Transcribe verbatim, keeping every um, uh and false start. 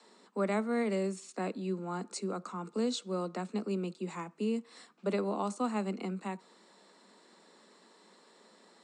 Whatever it is that you want to accomplish will definitely make you happy, but it will also have an impact